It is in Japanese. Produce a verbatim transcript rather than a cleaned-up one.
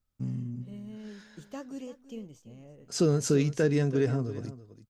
うん、へえ、板グレっていうんですね。そう、そう、イタリアングレーハウンドのこと